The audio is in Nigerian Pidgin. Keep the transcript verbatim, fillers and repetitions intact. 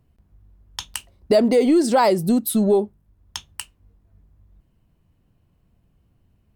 Dem dey use rice do tuwo.